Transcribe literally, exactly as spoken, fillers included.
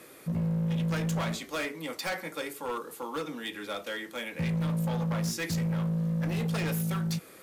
And you play it twice. You play, you know, technically for, for rhythm readers out there, you're playing an eighth note followed by sixteenth note. And then you play the thirteenth